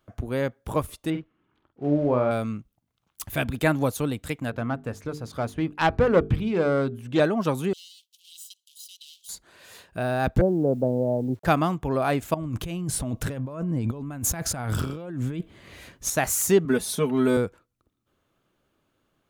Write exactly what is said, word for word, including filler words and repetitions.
pourrait profiter aux euh, fabricants de voitures électriques, notamment Tesla. Ça sera à suivre. Apple a pris euh, du galon aujourd'hui. Euh, Apple, ben, les commandes pour le iPhone quinze sont très bonnes et Goldman Sachs a relevé sa cible sur le